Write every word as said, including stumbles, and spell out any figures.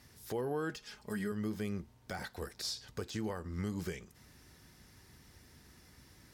forward or you're moving backwards, but you are moving.